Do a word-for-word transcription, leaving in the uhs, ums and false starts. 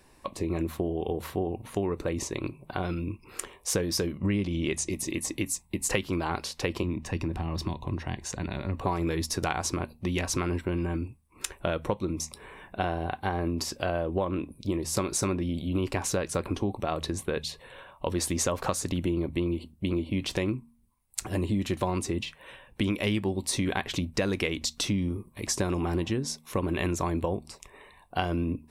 adopting and for or for for replacing. Um, so so really, it's it's it's it's it's taking that, taking taking the power of smart contracts and, and applying those to that asset, the asset management um, uh, problems. Uh, and uh, one, you know, some some of the unique aspects I can talk about is that obviously self custody being a being being a huge thing and a huge advantage, being able to actually delegate to external managers from an Enzyme Vault. Um,